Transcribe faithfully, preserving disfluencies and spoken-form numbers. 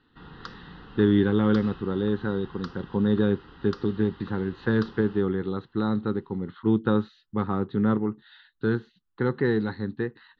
de vivir al lado de la naturaleza, de conectar con ella, de, de, de pisar el césped, de oler las plantas, de comer frutas bajadas de un árbol. Entonces, creo que la gente